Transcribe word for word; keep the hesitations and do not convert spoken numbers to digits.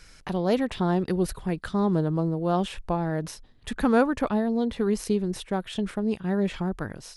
At a later time, it was quite common among the Welsh bards to come over to Ireland to receive instruction from the Irish harpers.